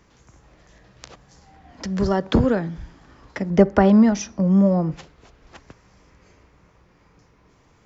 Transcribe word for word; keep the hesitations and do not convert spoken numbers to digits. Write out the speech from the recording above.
табулатура когда поймешь умом